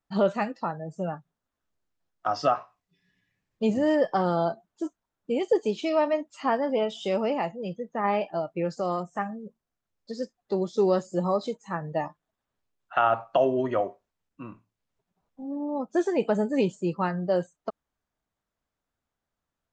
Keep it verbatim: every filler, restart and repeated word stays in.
合唱团的是吗？啊，是啊。你是呃，自你是自己去外面参那些学会，还是你是在呃，比如说上就是读书的时候去参的？啊，都有。嗯。哦，这是你本身自己喜欢的